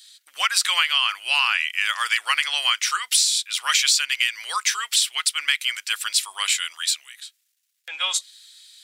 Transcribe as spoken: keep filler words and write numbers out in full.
What is going on? Why? Are they running low on troops? Is Russia sending in more troops? What's been making the difference for Russia in recent weeks? And those